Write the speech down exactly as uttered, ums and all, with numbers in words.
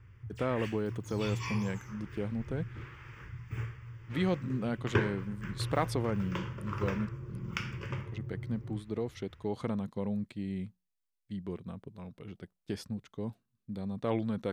alebo je to celé aspoň nejak dotiahnuté. Výhodné, akože spracovaní veľmi akože pekné púzdro, všetko, ochrana korunky, výborná, podľa mňa, že tak tesnúčko daná. Tá luneta